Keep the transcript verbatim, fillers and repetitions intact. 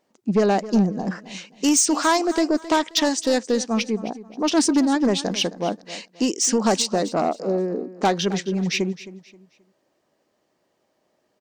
i wiele innych. I słuchajmy tego tak często, jak to jest możliwe. Można sobie nagrać na przykład i słuchać tego, tak, żebyśmy nie musieli